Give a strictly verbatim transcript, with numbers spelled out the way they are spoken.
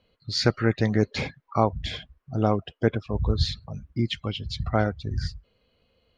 Separating it out allowed better focus on each budget's priorities.